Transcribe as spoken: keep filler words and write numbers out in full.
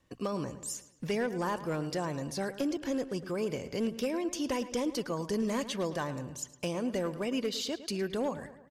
Moments. Their lab-grown diamonds are independently graded and guaranteed identical to natural diamonds, and they're ready to ship to your door.